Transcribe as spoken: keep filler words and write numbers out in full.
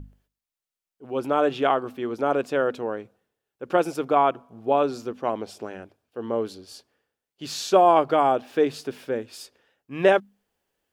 It was not a geography. It was not a territory. The presence of God was the promised land for Moses. He saw God face to face. Never